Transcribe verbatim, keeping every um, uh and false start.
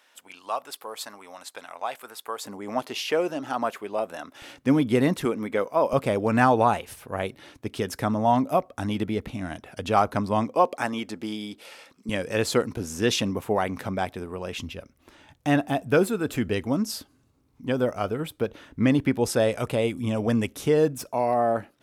We love this person. We want to spend our life with this person. We want to show them how much we love them. Then we get into it and we go, oh, okay, well now life, right? The kids come along, oh, I need to be a parent. A job comes along, oh, I need to be, you know, at a certain position before I can come back to the relationship. And uh, those are the two big ones. You know, there are others, but many people say, okay, you know, when the kids are